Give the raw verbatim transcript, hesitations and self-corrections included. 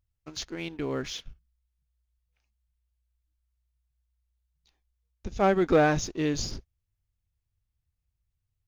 on screen doors. The fiberglass is